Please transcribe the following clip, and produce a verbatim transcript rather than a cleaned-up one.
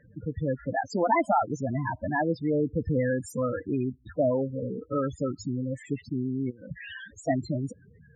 prepared for that. So what I thought was going to happen, I was really prepared for a twelve or, or thirteen or fifteen year sentence.